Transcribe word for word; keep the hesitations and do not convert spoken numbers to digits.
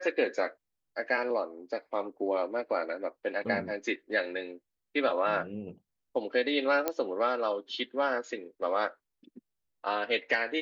จะเกิดจากอาการหลอนจากความกลัวมากกว่านะแบบเป็นอาการทางจิตอย่างหนึ่งที่แบบว่าผมเคยได้ยินว่าถ้าสมมติว่าเราคิดว่าสิ่งแบบว่าอ่าเหตุการณ์ที่